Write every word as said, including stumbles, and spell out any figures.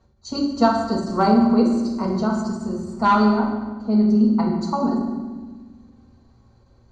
Chief Justice Rehnquist and Justices Scalia, Kennedy and Thomas